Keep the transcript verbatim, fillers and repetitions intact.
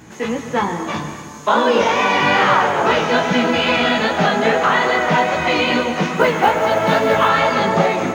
In the sun. Oh yeah! Wake up singing a Thunder Island has a feel. Wake up to Thunder Island where you